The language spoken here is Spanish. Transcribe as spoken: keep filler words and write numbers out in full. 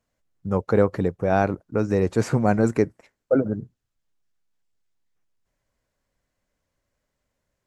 No creo que le pueda dar los derechos humanos que... por lo menos-